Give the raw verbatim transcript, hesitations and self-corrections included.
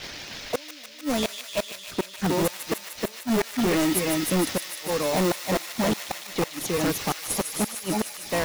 students in total and twenty students plus.